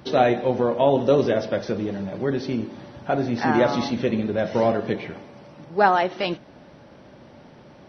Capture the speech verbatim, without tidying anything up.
Side over all of those aspects of the internet. Where does he, how does he see um, the F C C fitting into that broader picture? Well, I think